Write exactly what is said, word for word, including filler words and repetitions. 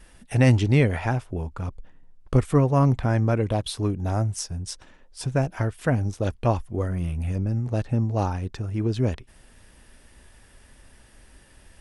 An engineer half woke up, but for a long time muttered absolute nonsense, so that our friends left off worrying him and let him lie till he was ready.